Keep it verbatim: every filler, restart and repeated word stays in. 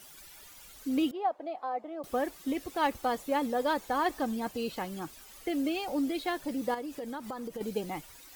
मिगी अपने आर्डरें उप्पर फ्लिपकार्ट पासेआ लगातार कमियां पेश आइयां ते में उं'दे शा खरीदारी करना बंद करी देना ऐ।